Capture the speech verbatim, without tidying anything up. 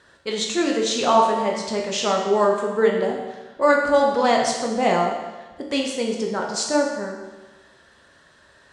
It is true that she often had to take a sharp word from Brenda, or a cold glance from Belle, but these things did not disturb her.